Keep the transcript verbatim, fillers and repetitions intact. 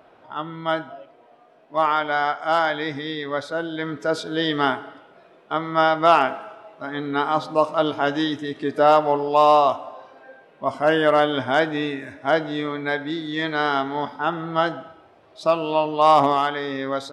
محمد وعلى آله وسلم تسليما. أما بعد، فإن أصدق الحديث كتاب الله، وخير الهدي هدي نبينا محمد صلى الله عليه وسلم